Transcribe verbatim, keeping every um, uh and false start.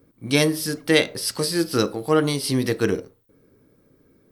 現実って少しずつ心に染みてくる